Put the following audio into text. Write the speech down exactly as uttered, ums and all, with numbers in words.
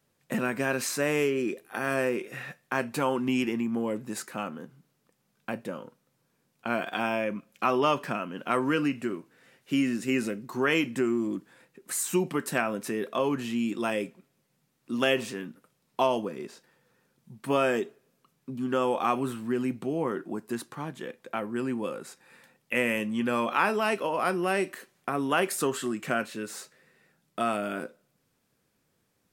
And I gotta say, I I don't need any more of this Common. I don't. I I I love Common. I really do. He's he's a great dude, super talented, O G, like legend, always. But you know, I was really bored with this project. I really was. And you know, I like oh, I like I like socially conscious uh